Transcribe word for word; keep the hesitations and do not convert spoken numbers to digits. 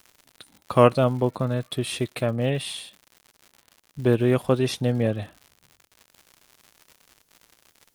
کاردم بکنه تو شکمش به روی خودش نمیاره.